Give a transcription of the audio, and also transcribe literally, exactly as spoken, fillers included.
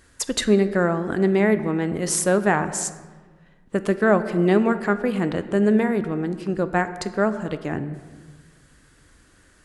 between a girl and a married woman is so vast that the girl can no more comprehend it than the married woman can go back to girlhood again.